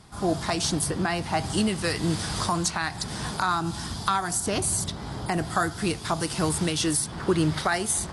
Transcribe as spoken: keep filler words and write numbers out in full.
For patients that may have had inadvertent contact um, are assessed and appropriate public health measures put in place.